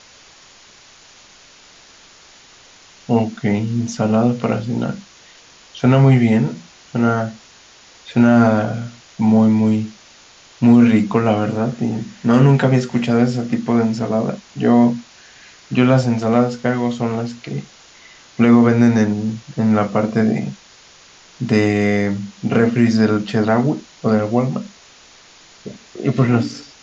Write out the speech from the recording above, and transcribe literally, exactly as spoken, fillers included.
Ok, ensalada para cenar. Suena muy bien, suena, suena muy, muy, muy rico, la verdad. Y no, nunca había escuchado ese tipo de ensalada. Yo, yo las ensaladas que hago son las que luego venden en, en la parte de, de refris del Chedraui o del Walmart. Y pues los,